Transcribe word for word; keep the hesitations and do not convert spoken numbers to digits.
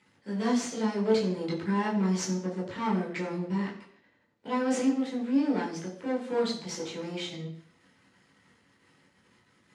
Thus did I wittingly deprive myself of the power of drawing back, but I was able to realize the full force of the situation.